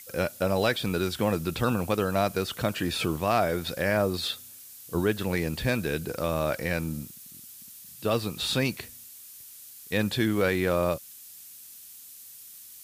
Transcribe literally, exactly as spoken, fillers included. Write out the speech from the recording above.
a, an election that is going to determine whether or not this country survives as originally intended uh, and doesn't sink into a uh,